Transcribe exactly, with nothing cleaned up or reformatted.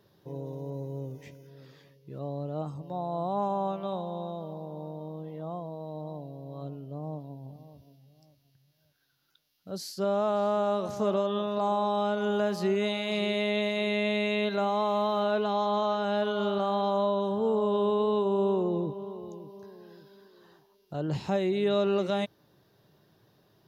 یا رحمان یا الله. استغفر الله الذي لا اله الا هو الحي القيوم